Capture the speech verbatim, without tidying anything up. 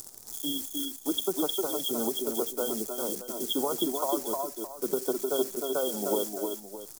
which bits are changing and which bits are staying the same. Because you want to target the bits that stay the same with